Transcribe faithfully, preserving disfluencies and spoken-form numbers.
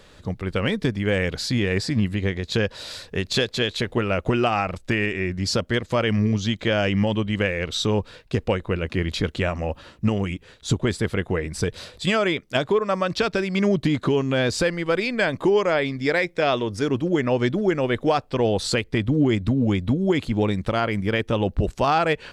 completamente diversi e significa che c'è, c'è, c'è, c'è quella, quell'arte di saper fare musica in modo diverso, che è poi quella che ricerchiamo noi su queste frequenze. Signori, ancora una manciata di minuti con Sammy Varin, ancora in diretta allo zero due nove due nove quattro sette due due due. Chi vuole entrare in diretta lo può fare,